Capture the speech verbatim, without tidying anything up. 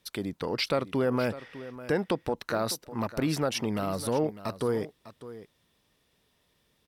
kedy to odštartujeme. Tento podcast má príznačný názov a to je